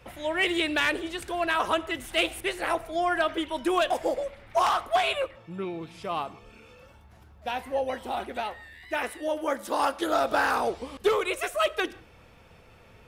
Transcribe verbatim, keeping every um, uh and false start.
Floridian, man, he's just going out hunting snakes. This is how Florida people do it. Oh, fuck, wait. No shot. That's what we're talking about. That's what we're talking about. Dude, it's just like the